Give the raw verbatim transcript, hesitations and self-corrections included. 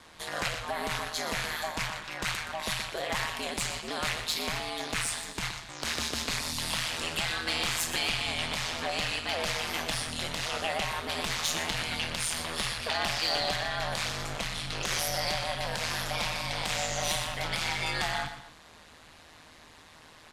but I can't take no chance. You got me spinning, baby. You know that I'm in a trance. Cause your love is better than any love.